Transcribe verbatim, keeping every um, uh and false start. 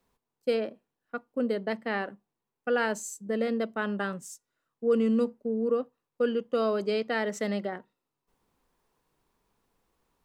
ce hakkunde Dakar place de l'indépendance woni nokku wuro hollitowo jeytare Sénégal